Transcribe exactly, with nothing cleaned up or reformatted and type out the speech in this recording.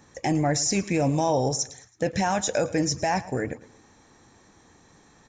and marsupial moles, the pouch opens backward.